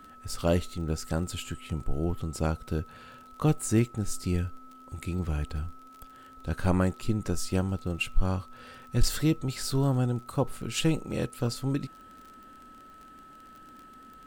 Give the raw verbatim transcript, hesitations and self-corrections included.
Es reichte ihm das ganze Stückchen Brot und sagte, »Gott segne es dir«, und ging weiter. Da kam ein Kind, das jammerte und sprach, »Es friert mich so an meinem Kopf, schenk mir etwas, womit ich